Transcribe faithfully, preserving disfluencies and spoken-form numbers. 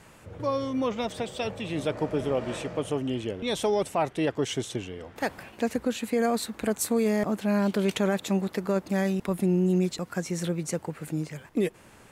Bo można wstać cały tydzień zakupy zrobić, po co w niedzielę. Nie są otwarte, jakoś wszyscy żyją. Tak, dlatego że wiele osób pracuje od rana do wieczora w ciągu tygodnia i powinni mieć okazję zrobić zakupy w niedzielę. Nie.